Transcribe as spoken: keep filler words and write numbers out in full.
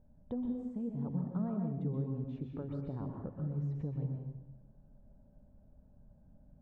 Don't say that when I'm enduring it, she burst out, her eyes filling.